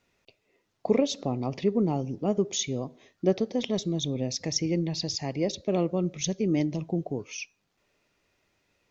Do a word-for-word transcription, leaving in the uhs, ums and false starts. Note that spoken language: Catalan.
Correspon al tribunal l'adopció de totes les mesures que siguin necessàries per al bon procediment del concurs.